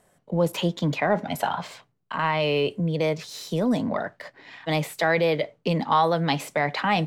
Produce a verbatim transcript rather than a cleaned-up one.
was taking care of myself. I needed healing work. And I started in all of my spare time